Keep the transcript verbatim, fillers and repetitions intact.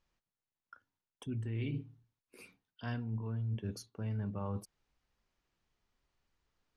Today, I'm going to explain about